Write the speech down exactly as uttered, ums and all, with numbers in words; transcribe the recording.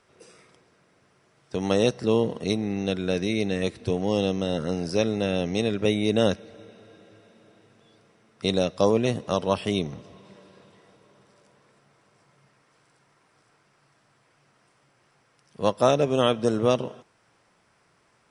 ثم يتلو إن الذين يكتمون ما أنزلنا من البينات إلى قوله الرحيم. وقال ابن عبد البر